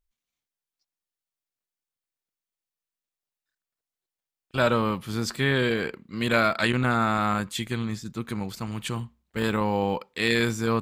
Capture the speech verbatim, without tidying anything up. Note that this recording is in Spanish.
Claro, pues es que, mira, hay una chica en el instituto que me gusta mucho, pero es de